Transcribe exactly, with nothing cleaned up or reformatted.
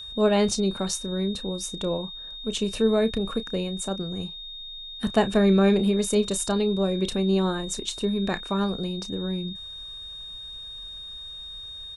Lord Antony crossed the room towards the door, which he threw open quickly and suddenly. At that very moment he received a stunning blow between the eyes, which threw him back violently into the room.